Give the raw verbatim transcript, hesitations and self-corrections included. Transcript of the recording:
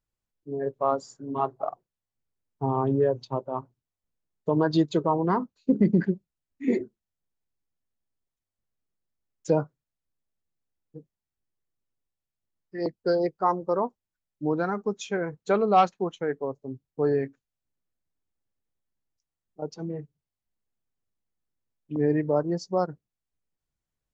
मेरे पास माता। हाँ ये अच्छा था। तो मैं जीत चुका हूँ ना। अच्छा, एक एक काम करो, मुझे ना कुछ, चलो लास्ट पूछो एक और, तुम कोई एक। अच्छा, मैं मेरी बारी इस बार।